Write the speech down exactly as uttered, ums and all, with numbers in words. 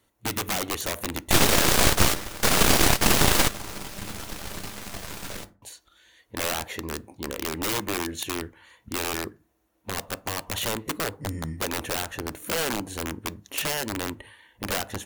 you divide yourself into two. Interaction with, you know, your neighbors, your your mga pasyente ko, mm-hmm. and interaction with friends and with Chen, and interactions